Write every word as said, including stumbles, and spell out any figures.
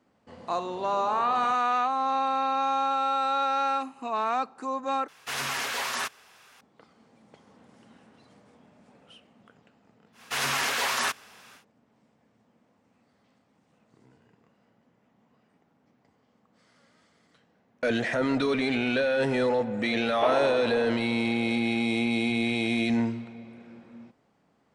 আল্লাহু আকবার। الحمد لله رب العالمين